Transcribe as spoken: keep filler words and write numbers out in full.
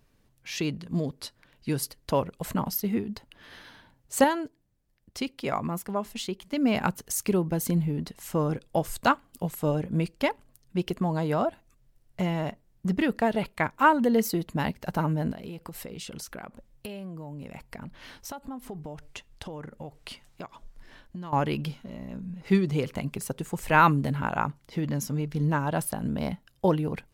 skydd mot just torr och fnasig hud. Sen tycker jag man ska vara försiktig med att skrubba sin hud för ofta och för mycket, vilket många gör. Eh, det brukar räcka alldeles utmärkt att använda Ecofacial Scrub en gång i veckan, så att man får bort torr och ja, narig eh, hud helt enkelt, så att du får fram den här huden som vi vill nära sen med oljor